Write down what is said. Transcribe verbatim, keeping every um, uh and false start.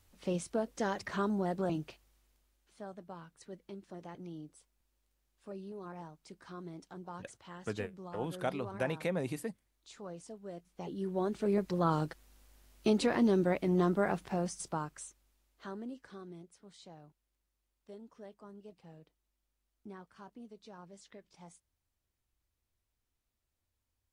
Facebook dot com web link. Fill the box with info that needs. For U R L to comment on box past pues your blog. Voy a buscarlo. Dani, ¿qué me dijiste? Choice a width that you want for your blog. Enter a number in number of posts box. How many comments will show? Then click on Get Code. Now copy the JavaScript test.